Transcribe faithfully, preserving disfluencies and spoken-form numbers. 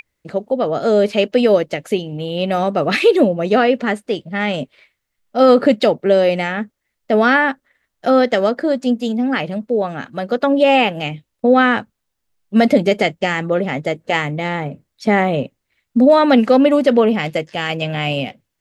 เขาก็แบบว่าเออใช้ประโยชน์จากสิ่งนี้เนาะแบบว่าให้หนูมาย่อยพลาสติกให้เออคือจบเลยนะแต่ว่าเออแต่ว่าคือจริงๆทั้งหลายทั้งปวงอ่ะมันก็ต้องแยกไงเพราะว่ามันถึงจะจัดการบริหารจัดการได้ใช่เพราะว่ามันก็ไม่รู้จะบริหารจัดการยังไงอ่ะ